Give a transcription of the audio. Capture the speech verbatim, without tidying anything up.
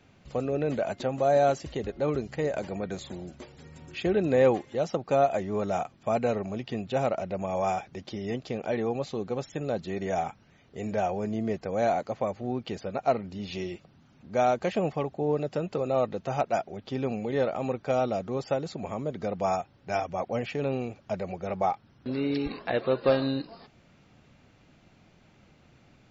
fannonin da a can baya suke da ɗaurin kai a game da su. Shirin na yau ya sauka a Yola, fadar mulkin jihar Adamawa da ke yankin arewa maso gabasin Najeriya, inda wani mai tawaya a kafafu ke sana'ar D J. Ga kashin farko na tantaunawar da ta hada wakilin muryar Amurka Lado Salisu Muhammad Garba da bakon shirin Adamu Garba. Ni haifafan